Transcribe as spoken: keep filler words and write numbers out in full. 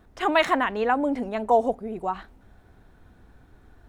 ทำไมขนาดนี้แล้วมึงถึงยังโกหกอยู่อีกวะ